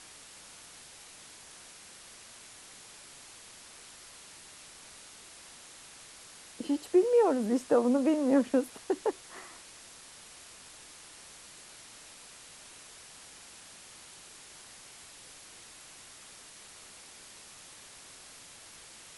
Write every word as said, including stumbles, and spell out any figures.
Hiç bilmiyoruz işte, bunu bilmiyoruz.